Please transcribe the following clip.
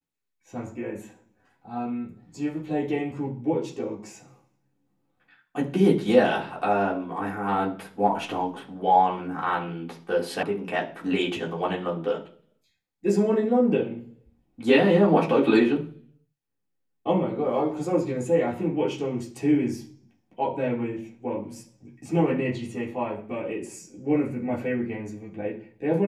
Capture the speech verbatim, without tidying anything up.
Sounds good. Um, do you ever play a game called Watch Dogs? I did, yeah. Um, I had Watch Dogs one and the second get Legion, the one in London. There's one in London. Yeah, yeah, Watch Dogs Legion. Oh my god! Because I, I was going to say, I think Watch Dogs two is up there with, well, it's, it's nowhere near G T A five, but it's one of the, my favourite games I've ever played. They have one